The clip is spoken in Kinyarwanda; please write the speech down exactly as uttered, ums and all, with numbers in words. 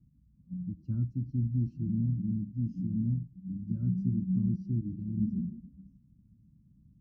Icyatsi cyibyishimo nibyishimo ibyatsi bitoshye birenze